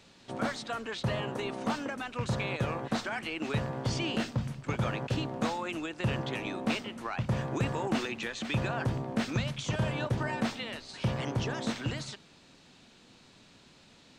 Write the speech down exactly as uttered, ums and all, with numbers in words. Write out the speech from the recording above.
First, understand the fundamental scale, starting with C. We're going to keep going with it until you get it right. We've only just begun. Make sure you practice and just listen.